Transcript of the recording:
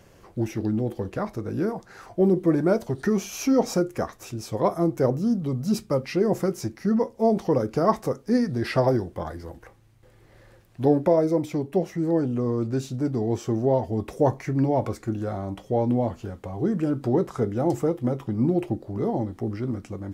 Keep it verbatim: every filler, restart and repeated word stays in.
ou sur une autre carte d'ailleurs, on ne peut les mettre que sur cette carte. Il sera interdit de dispatcher en fait ces cubes entre la carte et des chariots par exemple. Donc par exemple si au tour suivant il euh, décidait de recevoir euh, trois cubes noirs parce qu'il y a un trois noir qui est apparu, eh bien il pourrait très bien en fait mettre une autre couleur, on n'est pas obligé de mettre la même